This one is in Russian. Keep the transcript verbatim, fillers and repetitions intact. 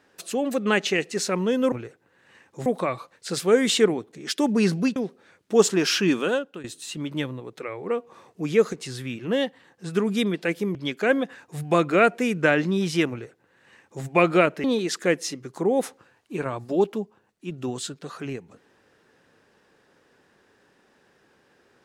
овцом в одночасье со мной на руле, в руках, со своей сироткой, чтобы избыть после Шива, то есть семидневного траура, уехать из Вильны с другими такими бедняками в богатые дальние земли, в богатые искать себе кров и работу и досыта хлеба.